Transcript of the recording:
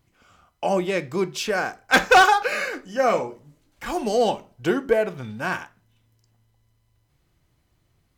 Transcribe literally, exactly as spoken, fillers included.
Oh, yeah, good chat. Yo, come on. Do better than that.